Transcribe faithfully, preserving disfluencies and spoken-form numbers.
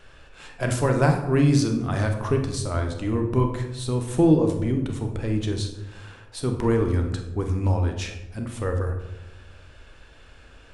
And for that reason I have criticized your book, so full of beautiful pages, so brilliant with knowledge and fervor.